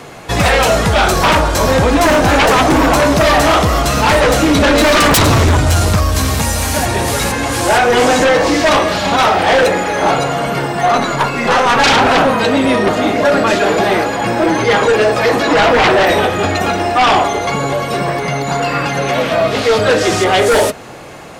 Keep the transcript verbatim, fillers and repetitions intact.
来，我们的激动啊，来，啊，拿完了，拿的秘密武器，这么久呢，两个人才是两碗嘞，啊，你比我更紧，你还弱。